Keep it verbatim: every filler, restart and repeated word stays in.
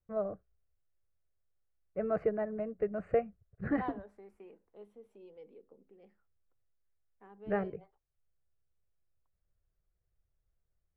como emocionalmente, no sé. Claro, sí, sí, ese sí medio complejo. A ver, Dale.